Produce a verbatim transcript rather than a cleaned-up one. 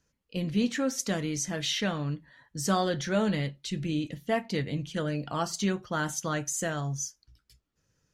In vitro studies have shown zoledronate to be effective in killing osteoclast-like cells.